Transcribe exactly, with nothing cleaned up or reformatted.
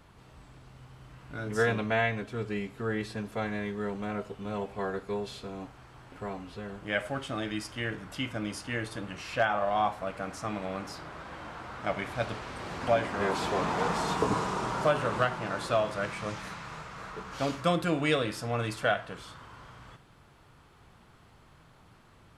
And ran the magnet through the grease, didn't find any real metal metal particles, so problems there. Yeah, fortunately these gears, the teeth on these gears didn't just shatter off like on some of the ones that we've had the pleasure of, pleasure of wrecking ourselves. Actually, don't don't do wheelies on one of these tractors.